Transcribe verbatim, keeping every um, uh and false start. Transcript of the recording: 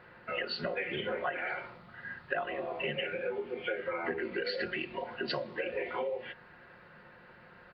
It's no people like Valley of Indian to do this to people, its own people.